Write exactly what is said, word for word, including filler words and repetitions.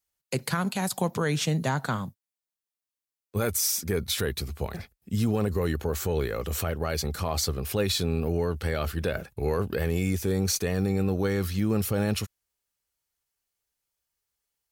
at comcast corporation dot com. Let's get straight to the point. You want to grow your portfolio to fight rising costs of inflation or pay off your debt, or anything standing in the way of you and financial